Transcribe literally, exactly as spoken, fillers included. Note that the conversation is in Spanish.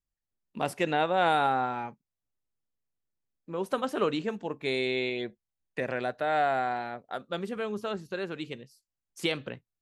Más que nada, me gusta más el origen porque te relata. A, a mí siempre me han gustado las historias de orígenes. Siempre.